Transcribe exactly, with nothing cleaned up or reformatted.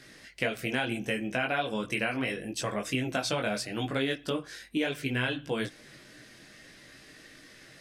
que al final intentar algo, tirarme chorrocientas horas en un proyecto y al final pues